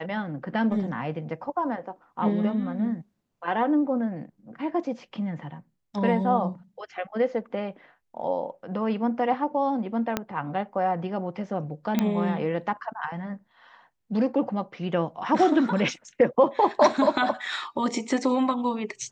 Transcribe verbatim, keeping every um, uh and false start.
면 그다음부터는 음, 아이들이 이제 커가면서 아, 우리 음, 엄마는 말하는 거는 칼같이 지키는 사람. 그래서 어, 뭐 잘못했을 때 어, 너 이번 달에 학원 이번 달부터 안 갈 거야. 네가 못해서 못 가는 거야. 음. 이래 딱 하면 아이는 무릎 꿇고 막 빌어. 학원 좀 보내주세요. 어, 진짜 좋은 방법이다.